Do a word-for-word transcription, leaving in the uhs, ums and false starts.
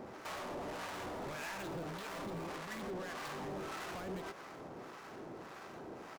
Well, that is a redirect by McDonald.